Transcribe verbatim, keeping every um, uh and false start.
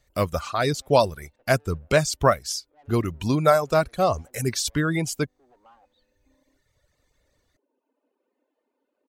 of the highest quality at the best price. Go to Blue Nile dot com and experience the